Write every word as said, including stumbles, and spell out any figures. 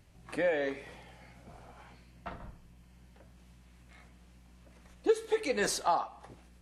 Okay. Just picking this up.